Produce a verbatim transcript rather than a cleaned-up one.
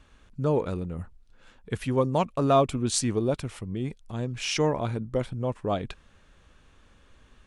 No, Eleanor. If you are not allowed to receive a letter from me, I am sure I had better not write.